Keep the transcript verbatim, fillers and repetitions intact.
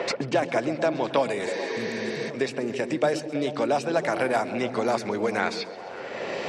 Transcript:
Ya calientan motores. De esta iniciativa es Nicolás de la Carrera. Nicolás, muy buenas.